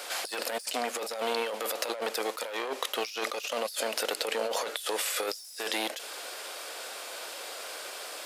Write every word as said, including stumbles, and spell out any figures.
z jordańskimi władzami, obywatelami tego kraju, którzy goszczą na swoim terytorium uchodźców z Syrii